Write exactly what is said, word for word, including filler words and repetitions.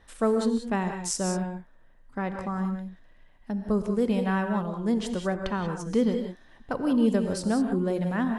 Frozen fact, sir, cried Klein. And both Liddy and I want to lynch the reptile as did it, but we neither of us know who laid him out.